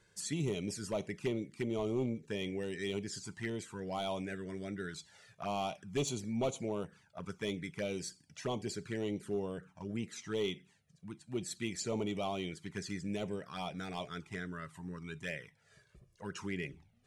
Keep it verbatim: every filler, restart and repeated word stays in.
see him. This is like the Kim Kim Jong-un thing where, you know, he just disappears for a while and everyone wonders. Uh, this is much more of a thing because Trump disappearing for a week straight would, would speak so many volumes because he's never uh, not out on camera for more than a day or tweeting.